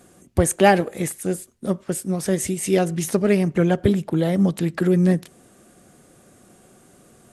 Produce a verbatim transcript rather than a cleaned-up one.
Pues claro, esto es, no, pues no sé si, si has visto, por ejemplo, la película de Motley Crue en Net-